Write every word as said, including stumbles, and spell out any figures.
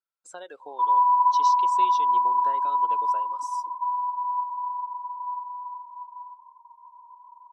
される方の知識水準に問題があるのでございます。